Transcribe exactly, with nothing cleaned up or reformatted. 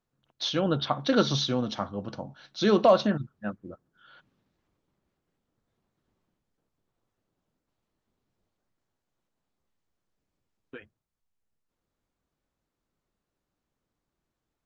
使用的场，这个是使用的场合不同，只有道歉是这样子的。对，